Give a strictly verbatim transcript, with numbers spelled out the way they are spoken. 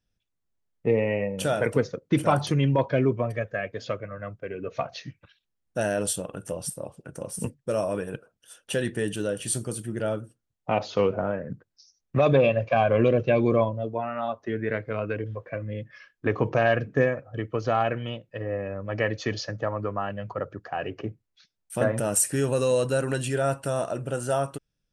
E per Certo, questo ti faccio certo. un in bocca al lupo anche a te, che so che non è un periodo facile. Eh, lo so, è tosta, è tosta. Però va bene. C'è di peggio, dai, ci sono cose più gravi. Assolutamente. Va bene, caro, allora ti auguro una buona notte. Io direi che vado a rimboccarmi le coperte, a riposarmi e magari ci risentiamo domani ancora più carichi. Ok? Fantastico. Io vado a dare una girata al brasato